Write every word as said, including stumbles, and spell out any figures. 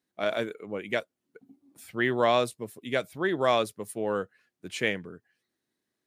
I, I what you got three Raws before you got three Raws before the Chamber.